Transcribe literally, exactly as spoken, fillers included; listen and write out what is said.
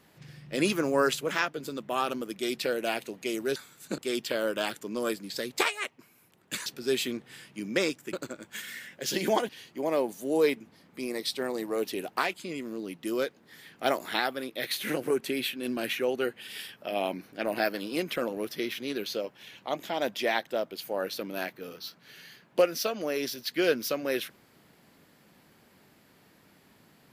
And even worse, what happens in the bottom of the gay pterodactyl, gay wrist, gay pterodactyl noise, and you say, "Take it!" This position you make. The so you want to you want to avoid being externally rotated. I can't even really do it. I don't have any external rotation in my shoulder. Um, I don't have any internal rotation either. So I'm kind of jacked up as far as some of that goes. But in some ways, it's good. In some ways,